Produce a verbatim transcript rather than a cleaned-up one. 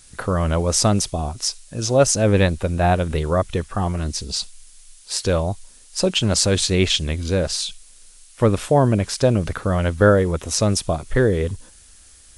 corona with sunspots is less evident than that of the eruptive prominences. Still, such an association exists, for the form and extent of the corona vary with the sunspot period,